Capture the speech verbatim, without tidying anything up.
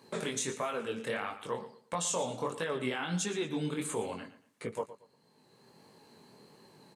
principale del teatro passò un corteo di angeli ed un grifone che portò